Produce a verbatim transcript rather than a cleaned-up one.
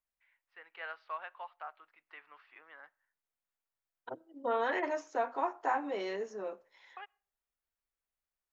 Sendo que era só recortar tudo que teve no filme, né? Não, era só cortar mesmo.